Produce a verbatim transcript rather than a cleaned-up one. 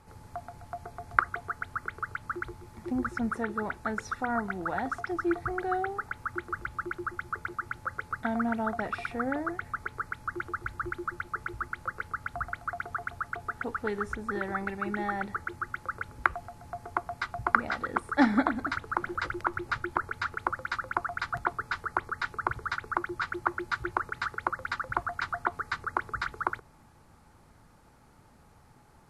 I think this one said go as far west as you can go. I'm not all that sure. Hopefully this is it or I'm gonna be mad. Yeah, it is.